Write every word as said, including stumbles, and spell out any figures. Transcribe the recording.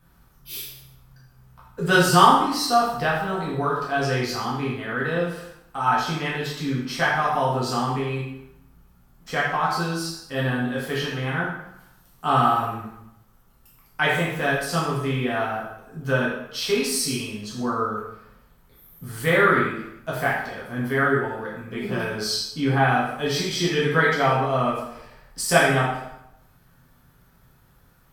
The zombie stuff definitely worked as a zombie narrative. Uh, she managed to check off all the zombie checkboxes in an efficient manner. Um, I think that some of the uh, the chase scenes were very effective and very well written because you have she she did a great job of setting up